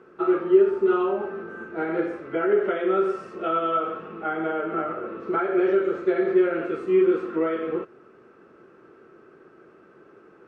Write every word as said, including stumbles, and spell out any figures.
one hundred years now, and it's very famous, uh, and um, uh, it's my pleasure to stand here and to see this great